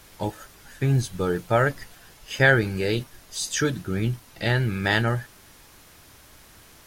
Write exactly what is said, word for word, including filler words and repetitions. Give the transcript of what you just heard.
of Finsbury Park, Haringey, Stroud Green and Manor